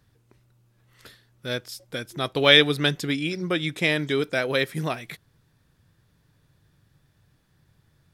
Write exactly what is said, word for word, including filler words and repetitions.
That's that's not the way it was meant to be eaten, but you can do it that way if you like.